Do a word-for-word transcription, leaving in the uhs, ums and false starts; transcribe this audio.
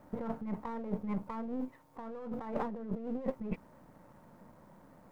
of Nepal is Nepali, followed by other various nations.